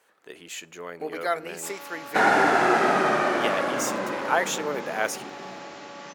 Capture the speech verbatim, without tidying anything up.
that he should join well, the Well, we got an E C three video. Yeah, E C three. I actually wanted to ask you,